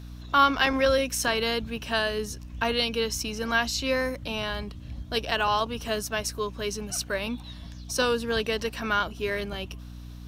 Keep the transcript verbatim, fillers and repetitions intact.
Um, I'm really excited because I didn't get a season last year and like at all because my school plays in the spring. So it was really good to come out here and like